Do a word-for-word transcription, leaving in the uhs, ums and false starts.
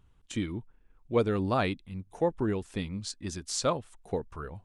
two. Whether light in corporeal things is itself corporeal.